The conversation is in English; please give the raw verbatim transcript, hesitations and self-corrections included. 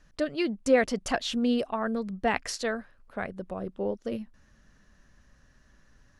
"Don't you dare to touch me, Arnold Baxter," cried the boy boldly.